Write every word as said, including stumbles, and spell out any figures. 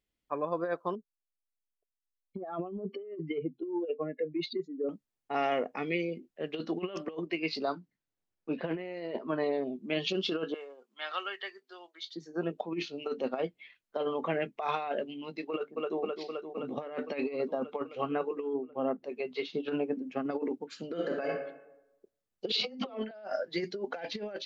ভালো হবে এখন। হ্যাঁ, আমার মতে যেহেতু এখন একটা বৃষ্টি সিজন, আর আমি যতগুলো ব্লগ দেখেছিলাম ওইখানে মানে মেনশন ছিল যে মেঘালয়টা কিন্তু বৃষ্টি সিজনে খুবই সুন্দর দেখায়। কারণ ওখানে পাহাড় এবং নদীগুলো কিন্তু ভরাট থাকে, তারপর ঝর্ণাগুলো ভরাট থাকে, যে সেই জন্য কিন্তু ঝর্ণাগুলো খুব সুন্দর দেখায়। তো সেহেতু আমরা যেহেতু কাছেও আছি